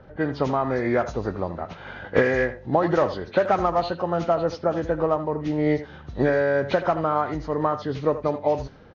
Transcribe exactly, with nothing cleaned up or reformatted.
tym, co mamy i jak to wygląda. Moi drodzy, czekam na Wasze komentarze w sprawie tego Lamborghini, czekam na informację zwrotną od